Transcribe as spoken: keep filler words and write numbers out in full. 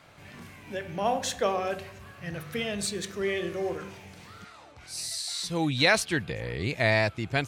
that mocks God and offends his created order. So yesterday at the Penn